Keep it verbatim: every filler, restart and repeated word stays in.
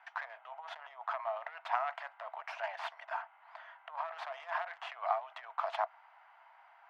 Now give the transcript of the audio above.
그 노보슬리우카 마을을 장악했다고 주장했습니다. 또 하루 사이에 하르키우 아우디우카 자...